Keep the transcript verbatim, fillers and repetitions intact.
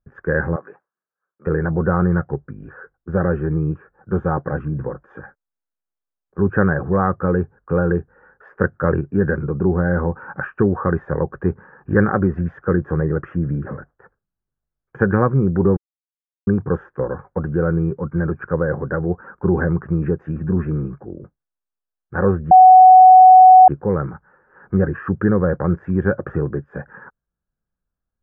Lidské hlavy byly nabodány na kopích, zaražených do zápraží dvorce. Lučané hulákali, kleli, strkali jeden do druhého a šťouchali se lokty, jen aby získali co nejlepší výhled. Před hlavní budovou prostor, oddělený od nedočkavého davu kruhem knížecích družiníků. Na rozdíl kolem měli šupinové pancíře a přilbice